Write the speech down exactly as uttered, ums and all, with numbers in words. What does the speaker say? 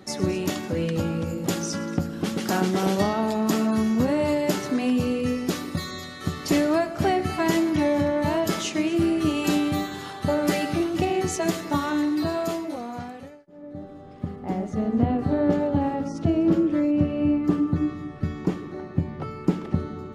Sweet, please come along with me to a cliff under a tree where we can gaze upon the water as an everlasting dream.